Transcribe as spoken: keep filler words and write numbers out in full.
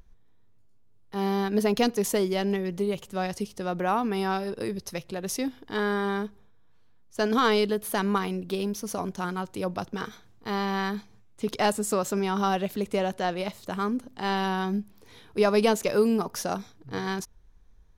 Uh, men sen kan jag inte säga nu direkt vad jag tyckte var bra, men jag utvecklades ju. Uh, sen har han ju lite så här mind games och sånt har han alltid jobbat med. Uh, tyck, alltså så som jag har reflekterat över i efterhand. Uh, och jag var ju ganska ung också. Uh,